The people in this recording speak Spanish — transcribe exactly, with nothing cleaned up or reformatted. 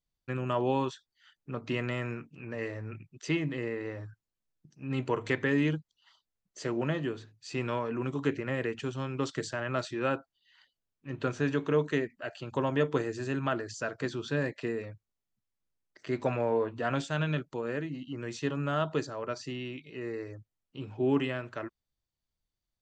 tienen una voz, no tienen, eh, sí, eh, ni por qué pedir según ellos, sino el único que tiene derecho son los que están en la ciudad. Entonces yo creo que aquí en Colombia pues ese es el malestar que sucede, que, que como ya no están en el poder y, y no hicieron nada, pues ahora sí eh, injurian,